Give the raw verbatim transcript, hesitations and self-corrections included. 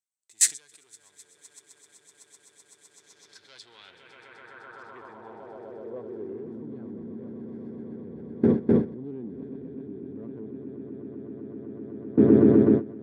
디스크 잡기로 생각해요. 디스크가 좋아하는 오늘은